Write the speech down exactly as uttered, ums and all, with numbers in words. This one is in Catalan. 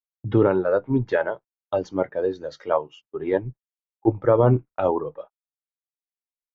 Durant l'Edat Mitjana, els mercaders d'esclaus d'Orient compraven a Europa.